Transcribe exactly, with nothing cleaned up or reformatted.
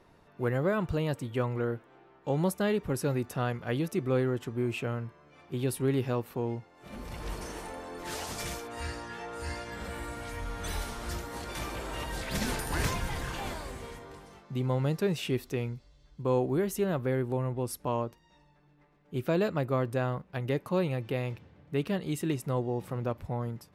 Whenever I'm playing as the jungler, almost ninety percent of the time I use the Bloody Retribution. It's just really helpful. The momentum is shifting, but we are still in a very vulnerable spot. If I let my guard down and get caught in a gank, they can easily snowball from that point.